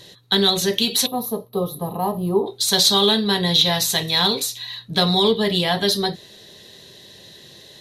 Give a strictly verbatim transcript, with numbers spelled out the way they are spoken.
En els equips receptors de ràdio se solen manejar senyals de molt variades magnituds.